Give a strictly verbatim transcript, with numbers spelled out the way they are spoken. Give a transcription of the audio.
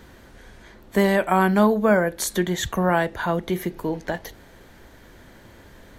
There are no words to describe how difficult that